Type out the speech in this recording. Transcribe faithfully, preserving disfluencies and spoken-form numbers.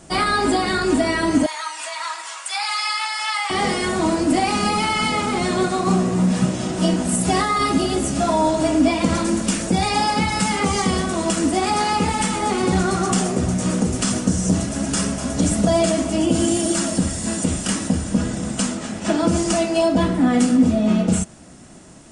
Down, down, down, down, down, down. If the sky is falling down, down, down. Just let it be. Come and bring your behind next.